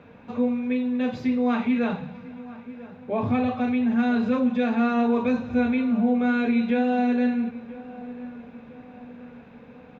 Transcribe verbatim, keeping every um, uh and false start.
من نفس واحدة وخلق منها زوجها وبث منهما رجالا